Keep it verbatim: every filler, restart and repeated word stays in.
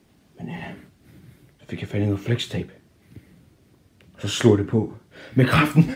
Men øh, så fik jeg fat i noget flextape. Så slog det på med kraften.